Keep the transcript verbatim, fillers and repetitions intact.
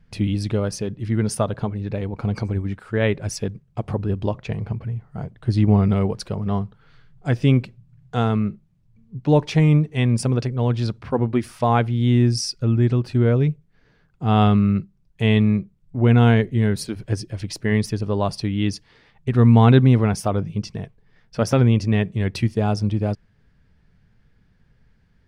two years ago, I said, if you're going to start a company today, what kind of company would you create? I said, uh, probably a blockchain company, right? Because you want to know what's going on. I think um, blockchain and some of the technologies are probably five years a little too early. Um, and when I, you know, sort of as I've experienced this over the last two years, it reminded me of when I started the internet. So I started the internet, you know, two thousand, two thousand.